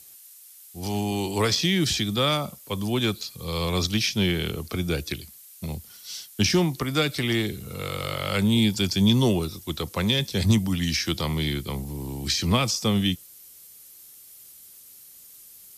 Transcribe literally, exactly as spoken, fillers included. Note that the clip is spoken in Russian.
В Россию всегда подводят различные предатели. Причем предатели, они, это не новое какое-то понятие, они были еще там и там, в восемнадцатом веке.